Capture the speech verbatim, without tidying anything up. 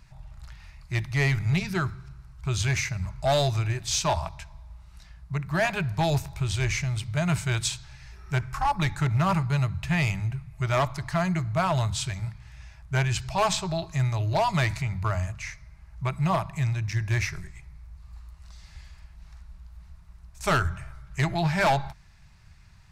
It gave neither position all that it sought, but granted both positions benefits that probably could not have been obtained without the kind of balancing that is possible in the lawmaking branch, but not in the judiciary. Third, it will help